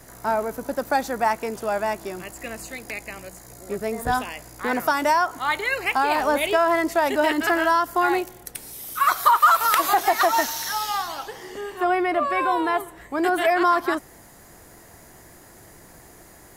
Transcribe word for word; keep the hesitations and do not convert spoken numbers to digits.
All right, if we put the pressure back into our vacuum. It's going to shrink back down to its You think so? Side. You want to find out? I do. Heck All yeah. All right, let's Ready? go ahead and try. Go ahead and turn it off for me. So we made a big old mess when those air molecules